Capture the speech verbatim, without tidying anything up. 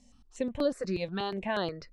simplicity of mankind.